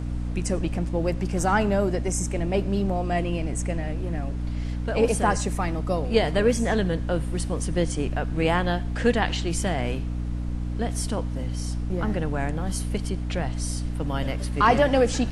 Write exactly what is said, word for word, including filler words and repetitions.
be totally comfortable with, because I know that this is going to make me more money and it's going to, you know, but also, if that's your final goal. Yeah, there is an element of responsibility. Uh, Rihanna could actually say, let's stop this. Yeah. I'm going to wear a nice fitted dress for my next video. I don't know if she